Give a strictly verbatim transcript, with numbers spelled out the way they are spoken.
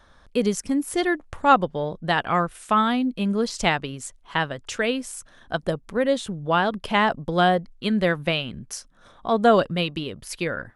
It is considered probable that our fine English tabbies have a trace of the British wildcat blood in their veins, although it may be obscure.